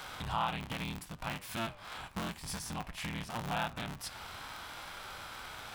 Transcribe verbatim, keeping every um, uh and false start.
hard in getting into the paint for really consistent opportunities, allowed them to